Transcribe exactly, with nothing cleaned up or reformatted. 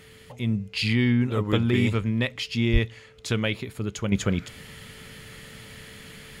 in June, there I believe, be. of next year to make it for the twenty twenty.